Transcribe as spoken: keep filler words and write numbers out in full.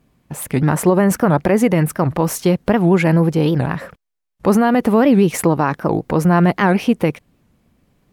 keď má Slovensko na prezidentskom poste prvú ženu v dejinách. Poznáme tvorivých Slovákov, poznáme architekt.